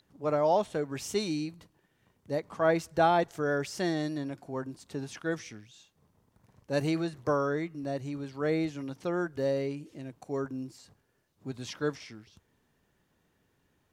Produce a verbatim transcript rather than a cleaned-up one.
what I also received, that Christ died for our sin in accordance to the Scriptures, that he was buried, and that he was raised on the third day in accordance with the Scriptures.